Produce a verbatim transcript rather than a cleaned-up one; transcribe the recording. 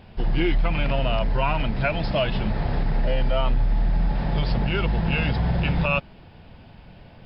View coming in on a Brahman cattle station, and um, there was some beautiful views in past.